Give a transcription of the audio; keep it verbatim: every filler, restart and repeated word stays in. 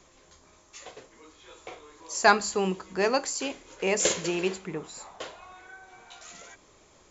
самсунг гэлакси эс девять плюс